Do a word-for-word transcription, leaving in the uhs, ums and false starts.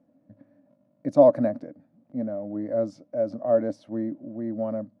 it's all connected. You know, we as as an artist, we we want to